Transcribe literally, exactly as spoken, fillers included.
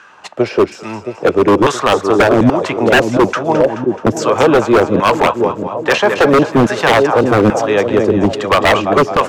beschützen. Er würde Russland sogar ermutigen, das zu tun, und zur Hölle sie aus ihm aufrufen. Der Chef der Münchner Sicherheitskonferenz reagierte nicht überrascht. Christoph